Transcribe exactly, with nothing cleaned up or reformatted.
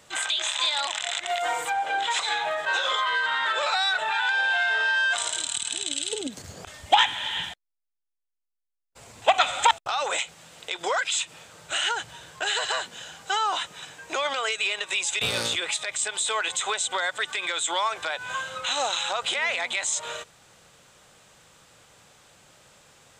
Stay still. What? What the fuck? Oh, it, it worked? Oh, normally at the end of these videos you expect some sort of twist where everything goes wrong, but oh, okay, I guess